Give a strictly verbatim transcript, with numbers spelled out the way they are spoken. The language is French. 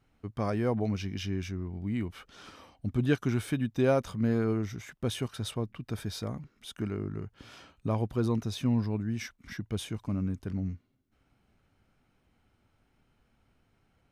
Par ailleurs, bon, j'ai, j'ai, je, oui, on peut dire que je fais du théâtre, mais euh, je ne suis pas sûr que ça soit tout à fait ça. Parce que le, le, la représentation aujourd'hui, je ne suis pas sûr qu'on en ait tellement...